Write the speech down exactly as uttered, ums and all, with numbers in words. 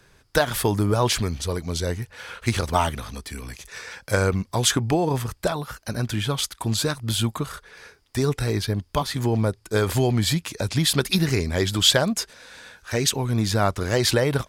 Terfel de Welshman, zal ik maar zeggen. Richard Wagner natuurlijk. Um, als geboren verteller en enthousiast concertbezoeker deelt hij zijn passie voor, met, uh, voor muziek het liefst met iedereen. Hij is docent, reisorganisator, reisleider,